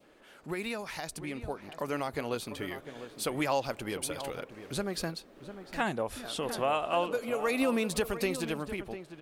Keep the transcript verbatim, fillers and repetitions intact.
Radio has to be important, or they're not going to listen to you. So we all have to be obsessed with it. Does that make sense? Kind of, sort of. I'll, but, you know, radio means different things to different people.